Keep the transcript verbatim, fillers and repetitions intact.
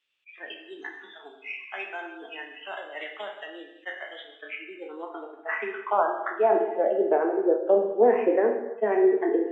إسرائيليين أنفسهم. أيضا يعني صائغ عرقات أمين سر اللجنة التنفيذية لمواطنة التحرير قال قيام إسرائيل بعملية ضم واحدة تعني